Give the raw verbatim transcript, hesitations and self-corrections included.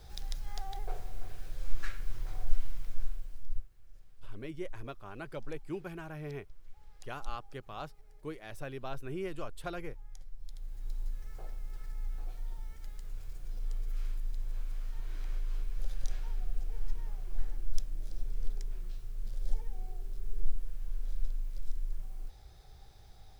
ہمیں یہ احمقانہ کپڑے کیوں پہنا رہے ہیں؟ کیا آپ کے پاس کوئی ایسا لباس نہیں ہے جو اچھا لگے؟